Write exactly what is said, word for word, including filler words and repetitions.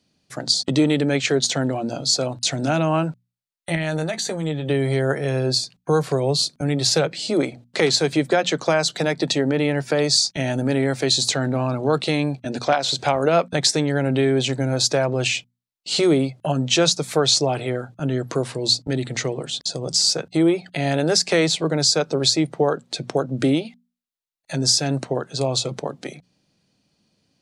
You do need to make sure it's turned on though. So turn that on. And the next thing we need to do here is peripherals. We need to set up Huey. Okay, so if you've got your class connected to your MIDI interface and the MIDI interface is turned on and working and the class is powered up, next thing you're going to do is you're going to establish Huey on just the first slot here under your peripherals MIDI controllers. So let's set Huey. And in this case, we're going to set the receive port to port B, and the send port is also port B.